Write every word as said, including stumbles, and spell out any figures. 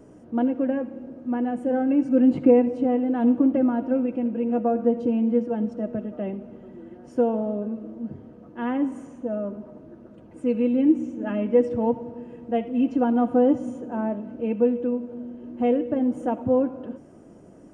మనకు కూడా మన సరౌండింగ్స్ గురించి కేర్ చేయాలని అనుకుంటే మాత్రం we can bring about the changes one step at a time. So as civilians, I just hope that each one of us are able to help and support